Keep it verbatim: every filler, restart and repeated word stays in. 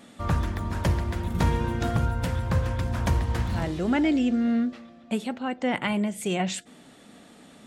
Hallo meine Lieben, ich habe heute eine sehr